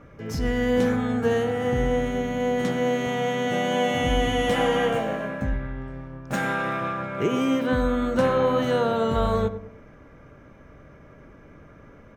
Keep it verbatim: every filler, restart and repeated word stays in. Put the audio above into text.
Till then, even though you're alone.